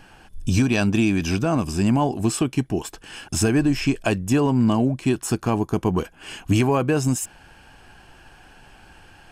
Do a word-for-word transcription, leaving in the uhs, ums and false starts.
Юрий Андреевич Жданов занимал высокий пост, заведующий отделом науки ЦК ВКПБ. В его обязанности